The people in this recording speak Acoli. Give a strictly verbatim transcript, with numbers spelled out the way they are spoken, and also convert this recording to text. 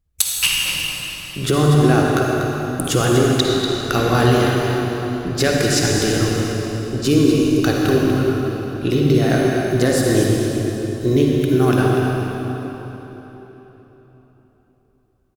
John Black, Juanita Kawalia, Jackie Sandiro, Jimmy Katumba, Lydia Jasmine, Nick Nolan.